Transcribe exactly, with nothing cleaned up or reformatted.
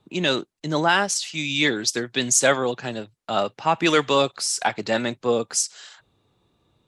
you know, in the last few years, there have been several kind of uh, popular books, academic books,